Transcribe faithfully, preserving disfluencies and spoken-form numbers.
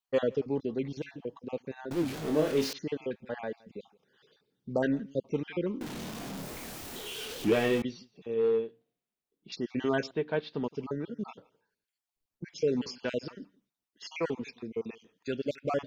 hayatı burada da güzel, o kadar fena değil ama eskiden evet bayağı iyiydi. Ben hatırlıyorum, yani biz e, işte üniversiteye kaçtım hatırlamıyorum da üç olması lazım. Şey olmuştu böyle, Cadılar